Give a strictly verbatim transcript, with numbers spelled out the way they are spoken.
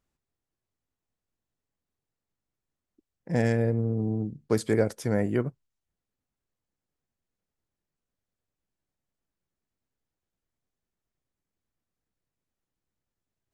Ehm, puoi spiegarti meglio?